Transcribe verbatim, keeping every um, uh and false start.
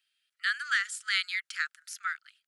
Nonetheless, Lanyard tapped them smartly.